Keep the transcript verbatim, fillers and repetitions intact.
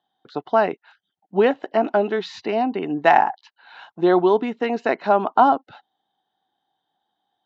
of play, with an understanding that there will be things that come up